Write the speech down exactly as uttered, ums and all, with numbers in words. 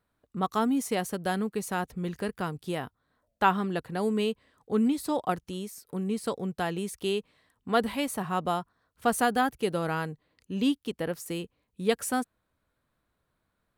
مقامی سیاستدانوں کے ساتھ مل کر کام کیا تاہم لکھنؤ میں انیس سو اڈتیس انیس سو انتالیس کے مدحِ صحابہ فسادات کے دوران لیگ کی طرف سے یکساں